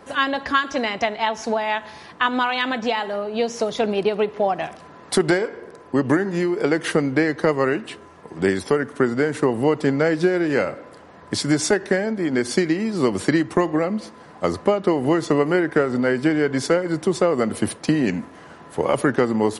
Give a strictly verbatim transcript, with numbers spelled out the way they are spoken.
On the continent and elsewhere, I'm Mariama Diallo, your social media reporter. Today, we bring you election day coverage of the historic presidential vote in Nigeria. It's the second in a series of three programs as part of Voice of America's Nigeria Decides two thousand fifteen for Africa's most